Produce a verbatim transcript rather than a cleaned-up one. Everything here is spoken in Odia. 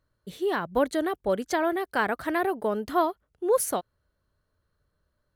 ଏହି ଆବର୍ଜନା ପରିଚାଳନା କାରଖାନାର ଗନ୍ଧ ମୁଁ ସ